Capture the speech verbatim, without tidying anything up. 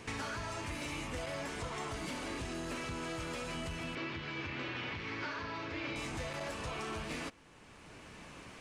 I'll be there for you. I'll be there for you.